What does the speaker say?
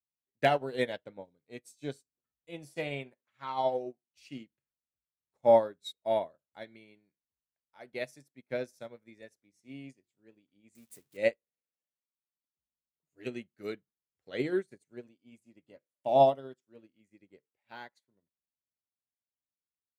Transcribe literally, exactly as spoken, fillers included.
that we're in at the moment. It's just insane how cheap cards are. I mean, I guess it's because some of these S B Cs, it's really easy to get really good players. It's really easy to get fodder. It's really easy to get packs from